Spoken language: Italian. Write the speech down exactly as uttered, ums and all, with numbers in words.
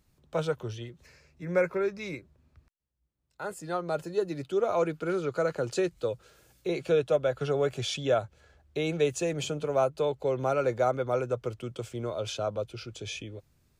passa così. Il mercoledì, anzi no, il martedì addirittura ho ripreso a giocare a calcetto e che ho detto vabbè, cosa vuoi che sia, e invece mi sono trovato col male alle gambe, male dappertutto fino al sabato successivo.